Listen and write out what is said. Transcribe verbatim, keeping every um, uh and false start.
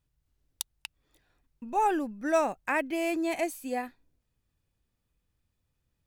Bɔlu blɔ aɖee nye esia.